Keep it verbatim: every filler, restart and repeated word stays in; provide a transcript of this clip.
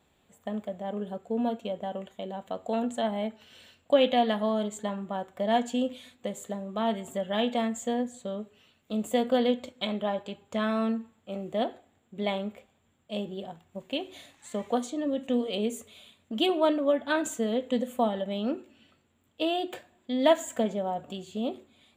पाकिस्तान का दारुल हुकूमत या दारुल खिलाफा कौन सा है? क्वेटा, लाहौर, इस्लामाबाद, कराची। तो Islamabad is the right answer. So encircle it and write it down in the blank area. Okay. So question number two is give one word answer to the following. एक लफ्ज़ का जवाब दीजिए